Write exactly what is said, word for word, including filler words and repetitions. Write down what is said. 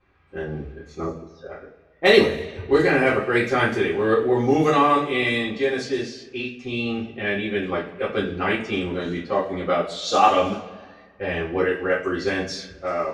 and it's not this Saturday. Anyway, we're going to have a great time today. We're, we're moving on in Genesis eighteen, and even like up into nineteen, we're going to be talking about Sodom and what it represents uh,